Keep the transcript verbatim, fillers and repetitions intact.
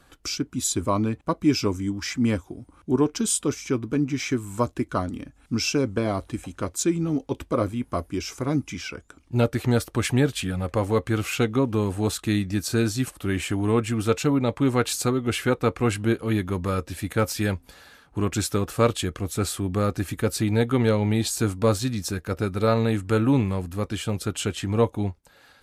przypisywany papieżowi uśmiechu. Uroczystość odbędzie się w Watykanie. Mszę beatyfikacyjną odprawi papież Franciszek. Natychmiast po śmierci Jana Pawła pierwszego do włoskiej diecezji, w której się urodził, zaczęły napływać z całego świata prośby o jego beatyfikację. Uroczyste otwarcie procesu beatyfikacyjnego miało miejsce w Bazylice Katedralnej w Belluno w dwa tysiące trzecim roku.